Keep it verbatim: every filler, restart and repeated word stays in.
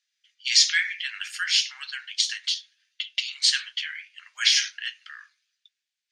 He is buried in the First Northern Extension to Dean Cemetery in western Edinburgh.